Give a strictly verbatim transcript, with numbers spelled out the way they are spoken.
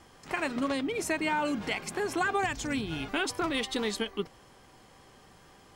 Karet v novém miniseriálu Dexter's Laboratory. A stále ještě nejsme u